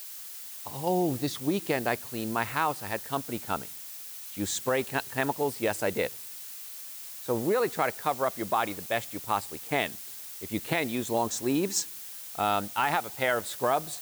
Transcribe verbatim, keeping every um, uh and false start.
Oh, this weekend I cleaned my house. I had company coming. Did you spray chemicals? Yes, I did. So really try to cover up your body the best you possibly can. If you can, use long sleeves. Um, I have a pair of scrubs